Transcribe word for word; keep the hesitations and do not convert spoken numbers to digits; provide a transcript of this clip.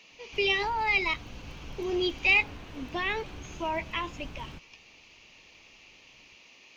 Empleado de la United Bank for Africa.